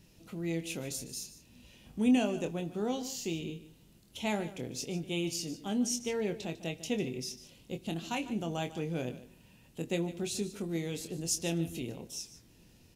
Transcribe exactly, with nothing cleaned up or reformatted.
career choices. We know that when girls see characters engaged in unstereotyped activities, it can heighten the likelihood that they will pursue careers in the STEM fields.